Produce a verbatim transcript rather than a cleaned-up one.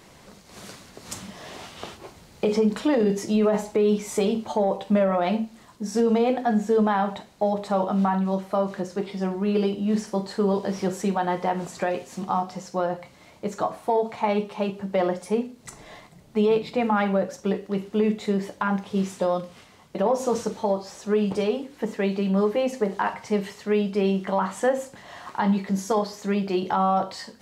It includes U S B C port mirroring, zoom in and zoom out auto and manual focus, which is a really useful tool, as you'll see when I demonstrate some artist work. It's got four K capability. The H D M I works with Bluetooth and Keystone. It also supports three D for three D movies with active three D glasses, and you can source three D art